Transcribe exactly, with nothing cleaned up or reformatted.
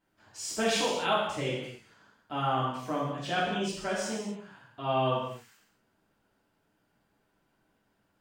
special outtake um, from a Japanese pressing of